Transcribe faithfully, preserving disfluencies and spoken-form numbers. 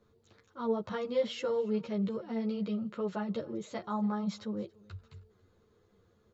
Our pioneers show we can do anything provided we set our minds to it.